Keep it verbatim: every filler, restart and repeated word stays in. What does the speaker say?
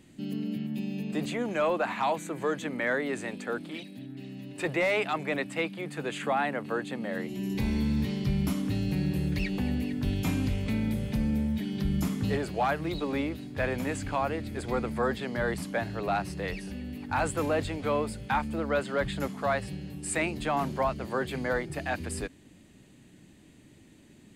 Did you know the House of Virgin Mary is in Turkey? Today, I'm gonna take you to the Shrine of Virgin Mary. It is widely believed that in this cottage is where the Virgin Mary spent her last days. As the legend goes, after the resurrection of Christ, Saint John brought the Virgin Mary to Ephesus.